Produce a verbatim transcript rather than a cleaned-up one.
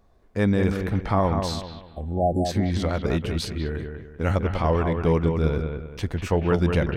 N F compounds a lot of these at the agency here. They don't have the power to go to the to control where the generator